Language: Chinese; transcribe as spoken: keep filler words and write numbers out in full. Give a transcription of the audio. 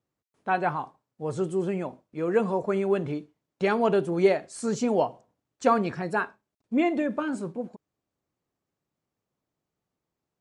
大家好，我是朱生勇，有任何婚姻问题，点我的主页私信我，教你开战。面对半死不活